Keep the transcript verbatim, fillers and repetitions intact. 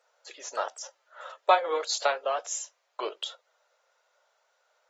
It's not. By world standards, good.